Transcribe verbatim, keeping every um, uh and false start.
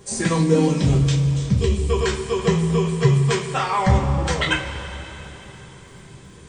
C'est number one. So, so, so, so, so, so, so, so,